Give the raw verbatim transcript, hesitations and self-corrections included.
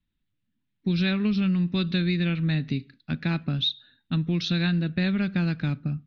Poseu-los en un pot de vidre hermètic, a capes, empolsegant de pebre cada capa.